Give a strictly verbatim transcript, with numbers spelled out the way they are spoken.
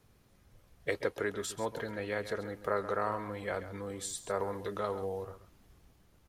Это предусмотрено ядерной программой одной из сторон Договора.